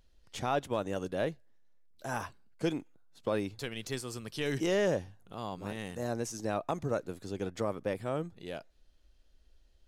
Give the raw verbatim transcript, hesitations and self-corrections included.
charge one the other day. Ah, couldn't. It's bloody... Too many Teslas in the queue. Yeah. Oh, man. Like, now this is now unproductive because I've got to drive it back home. Yeah.